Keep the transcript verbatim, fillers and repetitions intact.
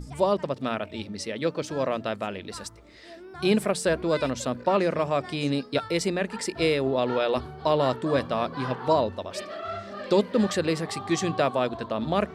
valtavat määrät ihmisiä, joko suoraan tai välillisesti. Infrassa ja tuotannossa on paljon rahaa kiinni ja esimerkiksi E U-alueella alaa tuetaan ihan valtavasti. Tottumuksen lisäksi kysyntään vaikutetaan markkinoilla.